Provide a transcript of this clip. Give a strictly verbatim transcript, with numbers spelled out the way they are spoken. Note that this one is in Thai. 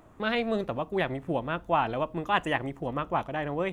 ไม่ให้มึงแต่ว่ากูอยากมีผัวมากกว่าแล้วว่ามึงก็อาจจะอยากมีผัวมากกว่าก็ได้นะเว้ย